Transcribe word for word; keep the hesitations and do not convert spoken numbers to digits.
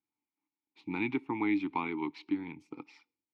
There's many different ways your body will experience this.